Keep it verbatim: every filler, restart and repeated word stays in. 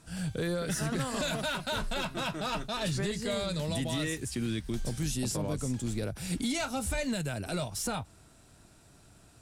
Et euh, ah non, je déconne, on l'embrasse. Didier, si tu nous écoutes. En plus, j'y ai sympa comme tout ce gars-là. Hier, Rafael Nadal. Alors ça...